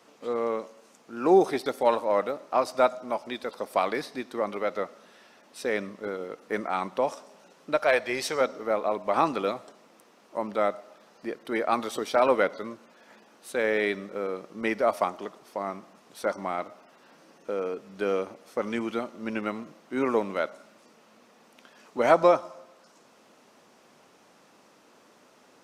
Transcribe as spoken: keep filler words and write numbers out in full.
uh, logisch de volgorde. Als dat nog niet het geval is, die twee andere wetten zijn uh, in aantocht, dan kan je deze wet wel al behandelen, omdat die twee andere sociale wetten zijn uh, mede afhankelijk van, zeg maar, uh, de vernieuwde minimumuurloonwet. We hebben